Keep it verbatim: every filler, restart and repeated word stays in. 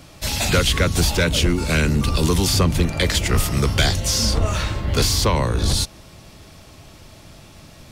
Dutch got the statue and a little something extra from the bats. The SARS.